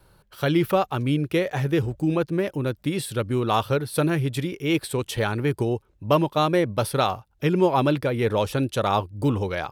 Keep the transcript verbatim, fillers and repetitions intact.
خلیفہ امین کے عہدِ حکومت میں انتیس ربیع الآخر سنہ ہجری ایک سو چھیانوے کو بمقامِ بصرہ علم و عمل کا یہ روشن چراغ گل ہو گیا۔